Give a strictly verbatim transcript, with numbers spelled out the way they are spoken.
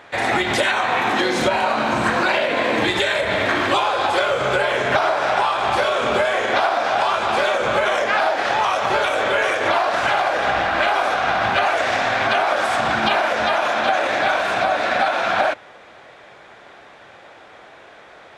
Recount your spell. Ready, begin. One, two, three. One, two, three. One, two, three. One, two, three.